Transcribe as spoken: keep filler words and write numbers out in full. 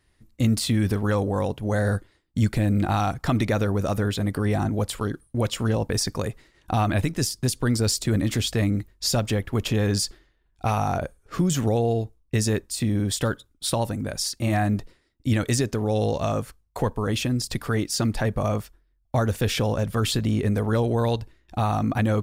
into the real world where you can uh, come together with others and agree on what's re- what's real, basically. Um, and I think this this brings us to an interesting subject, which is uh, whose role is it to start solving this? And, you know, is it the role of corporations to create some type of artificial adversity in the real world? Um, I know